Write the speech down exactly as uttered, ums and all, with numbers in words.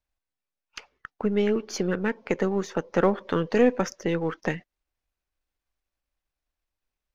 Kui me jõudsime mäkke tõusvate rohtunud rööbaste juurde.